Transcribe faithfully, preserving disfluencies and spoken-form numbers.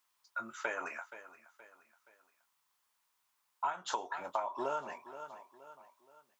and failure. failure, failure, failure. I'm talking about learning. learning, learning, learning.